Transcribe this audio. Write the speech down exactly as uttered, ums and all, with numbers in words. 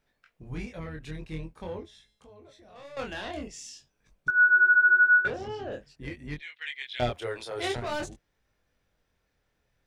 We are drinking Kolsch. Kolsch. Oh, nice. Good. You, you do a pretty good job, Jordan. So I was it trying was.